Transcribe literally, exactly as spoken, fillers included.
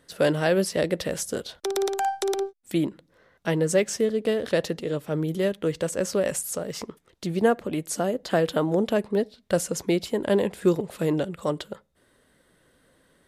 für ein halbes Jahr getestet. Wien. Eine Sechsjährige rettet ihre Familie durch das S O S-Zeichen. Die Wiener Polizei teilte am Montag mit, dass das Mädchen eine Entführung verhindern konnte.